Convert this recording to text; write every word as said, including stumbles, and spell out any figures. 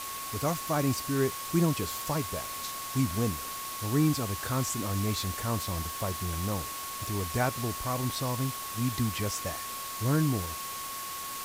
With our fighting spirit, we don't just fight battles, we win them. Marines are the constant our nation counts on to fight the unknown. And through adaptable problem solving, we do just that. Learn more